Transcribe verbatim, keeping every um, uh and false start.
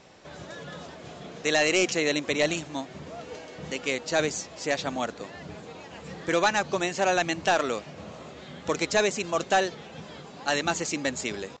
de la derecha y del imperialismo de que Chávez se haya muerto. Pero van a comenzar a lamentarlo, porque Chávez inmortal además es invencible.